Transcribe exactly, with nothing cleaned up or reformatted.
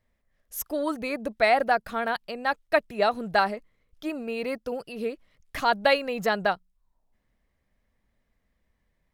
School ਦੇ ਦੁਪਹਿਰ ਦਾ ਖਾਣਾ ਇੰਨਾ ਘਟੀਆ ਹੁੰਦਾ ਹੈ ਕੀ ਮੇਰੇ ਤੋਂ ਇਹ ਖਾਧਾ ਹੀ ਨਹੀਂ ਜਾਂਦਾ।